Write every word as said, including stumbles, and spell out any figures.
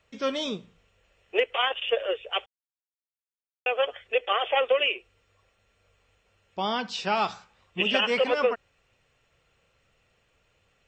तो नहीं नहीं पांच नहीं पांच साल थोड़ी पांच शाख मुझे देखना पड़